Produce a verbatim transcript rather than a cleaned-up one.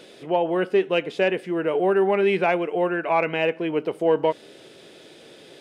It's well worth it. Like I said, if you were to order one of these, I would order it automatically with the four bar.